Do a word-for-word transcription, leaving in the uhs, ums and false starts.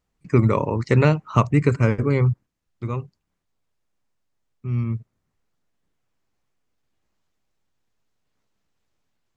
cường độ cho nó hợp với cơ thể của em, được không? Ừ.